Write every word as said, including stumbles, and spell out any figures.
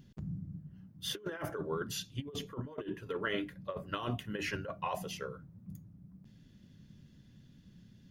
Soon afterwards, he was promoted to the rank of non-commissioned officer.